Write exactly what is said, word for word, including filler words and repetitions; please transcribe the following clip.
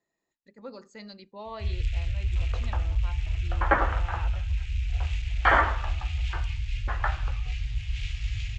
perché poi col senno di poi eh, noi di vaccini abbiamo fatti, eh, abbiamo